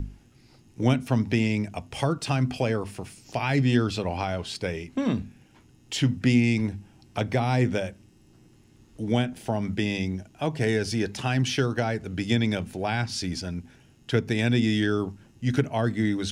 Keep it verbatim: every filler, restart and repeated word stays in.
went from being a part-time player for five years at Ohio State hmm. to being a guy that went from being, okay, is he a timeshare guy at the beginning of last season to at the end of the year, you could argue he was